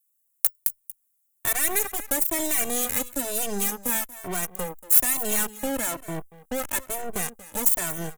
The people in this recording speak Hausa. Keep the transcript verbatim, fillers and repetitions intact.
A ranar babbar sallah ne ake yin yanka wato saniya ko rago ko abin da ya samu